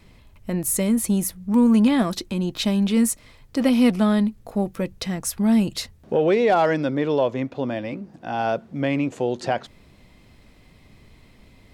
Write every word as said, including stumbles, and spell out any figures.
and says he's ruling out any changes to the headline corporate tax rate. Well, we are in the middle of implementing uh, meaningful tax